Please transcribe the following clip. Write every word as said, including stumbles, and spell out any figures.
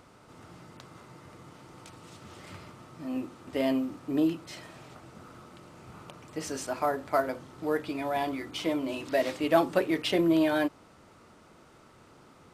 And then meat. This is the hard part of working around your chimney, but if you don't put your chimney on